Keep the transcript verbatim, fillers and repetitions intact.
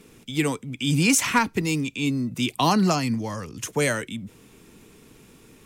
you know, it is happening in the online world where